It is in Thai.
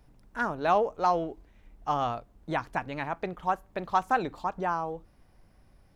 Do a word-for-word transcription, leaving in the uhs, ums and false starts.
อ้าวแล้วเราเอ่ออยากจัดยังไงครับเป็นคอร์สเป็นคอร์สสั้นหรือคอร์สยาว